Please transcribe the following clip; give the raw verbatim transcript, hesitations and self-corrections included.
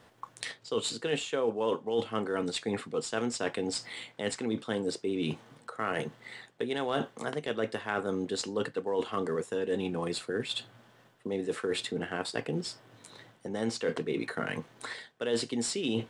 So it's just going to show World, World Hunger on the screen for about seven seconds, and it's going to be playing this baby crying. But you know what? I think I'd like to have them just look at the World Hunger without any noise first, for maybe the first two and a half seconds, and then start the baby crying. But as you can see,